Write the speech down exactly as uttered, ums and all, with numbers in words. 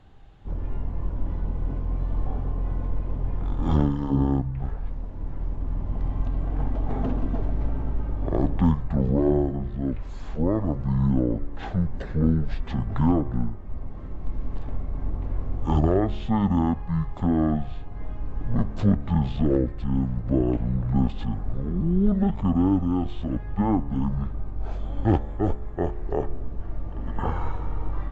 And I think the riders up front of me are too close together. And I say that because we put this out to everybody who listen. Oh, look at that ass up there, baby.